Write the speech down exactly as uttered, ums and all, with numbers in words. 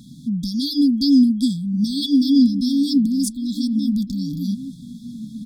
ದನ ನುಗ್ದಂಗ್ ನುಗ್ಗಿ ನಾನ್ ನನ್ನ ಮೊಬೈಲ್ನ ಬೀಳಿಸ್ಕೊಳ್ಳೋ ಹಾಗೆ ಮಾಡ್ಬಿಟ್ರೆ ಅವ್ರು.